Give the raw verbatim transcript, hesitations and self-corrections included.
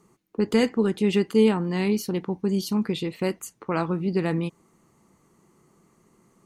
Peut-être pourrais-tu jeter un œil sur les propositions que j'ai faites pour la revue de la mairie.